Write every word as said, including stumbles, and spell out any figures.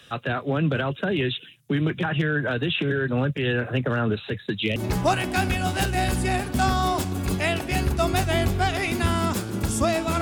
about that one, but I'll tell you, we got here uh, this year in Olympia, I think around the sixth of January. Por el camino del desierto, el viento me despeina.